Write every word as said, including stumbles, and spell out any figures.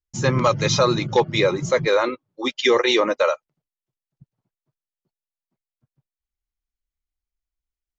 zenbat esaldi kopia ditzakedan wiki orri honetara.